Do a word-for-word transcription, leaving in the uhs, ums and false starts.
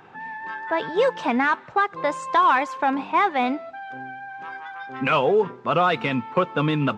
But you cannot pluck the stars from heaven. No, but I can put them in the